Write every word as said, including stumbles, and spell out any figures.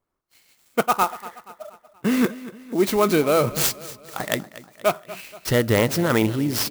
Which ones are those? I, I, I, Ted Danson? I mean, he's